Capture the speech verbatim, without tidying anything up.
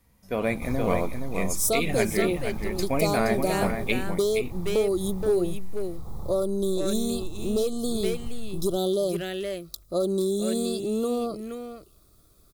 building in the world is eight hundred twenty-nine point eight eight. Oni i meli giranle. Oni i nu